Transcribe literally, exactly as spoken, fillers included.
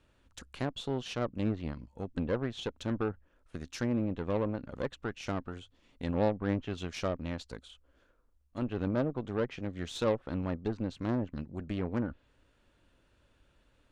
Capsule Shopnasium, opened every September for the training and development of expert shoppers in all branches of shopnastics. Under the medical direction of yourself and my business management would be a winner.